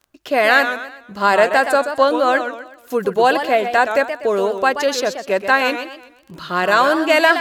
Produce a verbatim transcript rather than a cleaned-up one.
खेळांत भारताचो पंगड फुटबॉल खेळटा तें पळोवपाचे शक्यतायेन भारावन गेलां.